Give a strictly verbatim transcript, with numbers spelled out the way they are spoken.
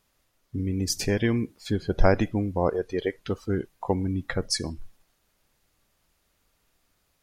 Im Ministerium für Verteidigung war er Direktor für Kommunikation.